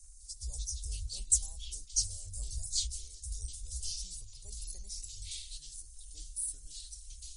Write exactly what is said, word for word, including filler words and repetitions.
Achieve a great finish.